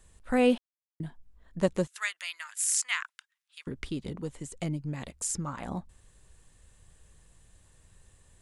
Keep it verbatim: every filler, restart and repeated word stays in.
Pray that the thread may not snap, he repeated with his enigmatic smile.